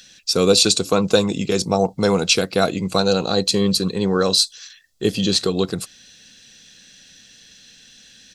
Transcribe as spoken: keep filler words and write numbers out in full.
So that's just a fun thing that you guys might, may want to check out. You can find that on iTunes and anywhere else if you just go looking for